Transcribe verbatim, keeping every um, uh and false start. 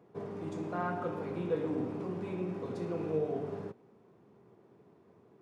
thì chúng ta cần phải ghi đầy đủ thông tin ở trên đồng hồ